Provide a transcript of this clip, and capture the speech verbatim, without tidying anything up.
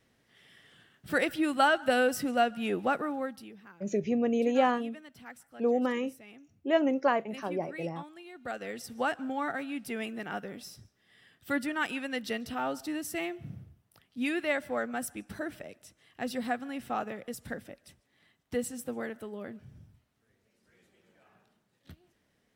For if you love those who love you, what reward do you have? หนังสือพิมพ์วันนี้หรือยังรู้ไหมเรื่องนั้นกลายเป็นข่าวใหญ่ไปแล้ว Only your brothers, what more are you doing than others? For do not even the Gentiles do the same? You therefore must be perfect, as your heavenly Father is perfect. This is the word of the Lord.